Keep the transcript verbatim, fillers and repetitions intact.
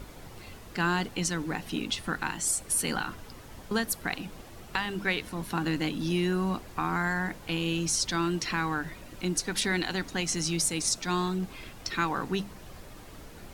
God is a refuge for us, Selah. Let's pray. I'm grateful, Father, that you are a strong tower. In Scripture and other places, you say strong tower. We